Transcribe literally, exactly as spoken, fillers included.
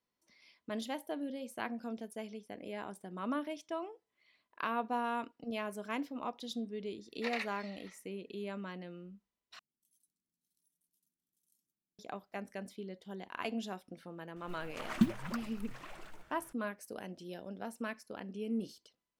Meine Schwester, würde ich sagen, kommt tatsächlich dann eher aus der Mama-Richtung. Aber ja, so rein vom Optischen würde ich eher sagen, ich sehe eher meinem ich auch ganz, ganz viele tolle Eigenschaften von meiner Mama geerbt. Was magst du an dir und was magst du an dir nicht?